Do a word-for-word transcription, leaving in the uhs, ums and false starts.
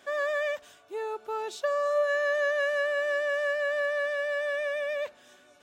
you push away